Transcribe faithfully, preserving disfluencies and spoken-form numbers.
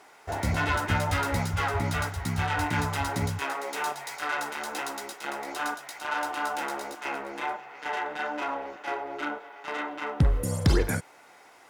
Rhythm.